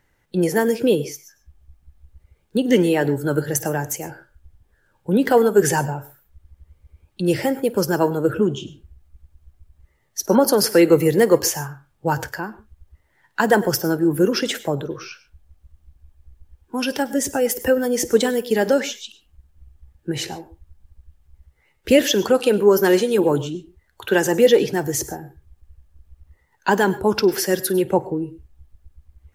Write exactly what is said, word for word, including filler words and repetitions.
i nieznanych miejsc. Nigdy nie jadł w nowych restauracjach. Unikał nowych zabaw i niechętnie poznawał nowych ludzi. Z pomocą swojego wiernego psa, Łatka, Adam postanowił wyruszyć w podróż. Może ta wyspa jest pełna niespodzianek i radości, myślał. Pierwszym krokiem było znalezienie łodzi, która zabierze ich na wyspę. Adam poczuł w sercu niepokój.